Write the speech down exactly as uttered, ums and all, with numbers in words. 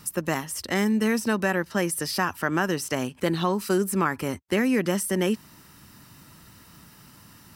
is the best, and there's no better place to shop for Mother's Day than Whole Foods Market. They're your destination.